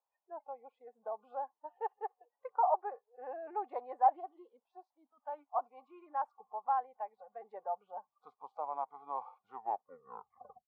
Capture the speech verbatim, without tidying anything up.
no to już jest dobrze. Tylko oby ludzie nie zawiedli i przyszli tutaj, odwiedzili nas, kupowali, także będzie dobrze. To jest podstawa na pewno, żeby było